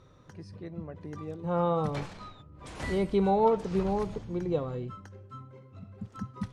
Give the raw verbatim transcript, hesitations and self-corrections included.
Skin material. हाँ एक emote विमोट मिल गया भाई।